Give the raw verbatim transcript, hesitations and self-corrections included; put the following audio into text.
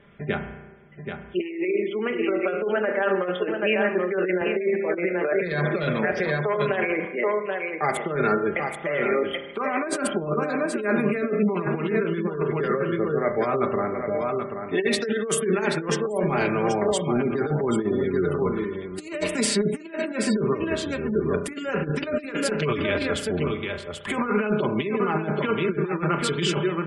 Ya, ya. Και ζούμε και προσπαθούμε να κάνουμε όσο γίνεται πιο δυνατή φωνή να πει. Αυτό εννοώ. Αυτό είναι αλήθεια. Τώρα να σας πω, τώρα να σας πω, γιατί βγαίνω ότι μονοπολείτε λίγο από άλλα πράγματα. Και είστε λίγο στην άση, ως κόμμα εννοώ, ας πούμε, και δεν πολύ. Τι έκθεση, τι λέτε για την Ευρώπη, τι λέτε για τις εκλογές, ας πούμε. Ποιο πρέπει να είναι το μήνυμα, ποιο πρέπει να ψηφίσω.